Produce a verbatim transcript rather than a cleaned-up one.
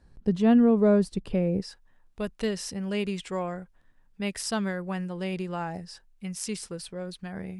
The general rose decays, but this in lady's drawer makes summer when the lady lies in ceaseless rosemary.